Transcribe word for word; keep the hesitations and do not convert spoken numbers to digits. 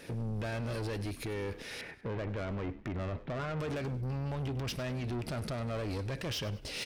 ben az egyik legdrámaibb pillanat talán, vagy leg, mondjuk most már ennyi idő után talán a legérdekesebb.